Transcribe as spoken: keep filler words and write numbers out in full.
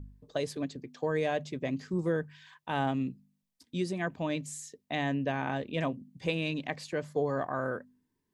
place. We went to Victoria, to Vancouver, um, using our points and, uh, you know, paying extra for our